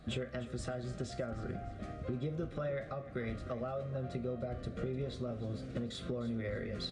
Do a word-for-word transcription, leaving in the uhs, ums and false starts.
emphasizes discovery. We give the player upgrades, allowing them to go back to previous levels and explore new areas.